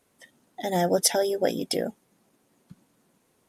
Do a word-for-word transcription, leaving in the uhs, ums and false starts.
And I will tell you what you do.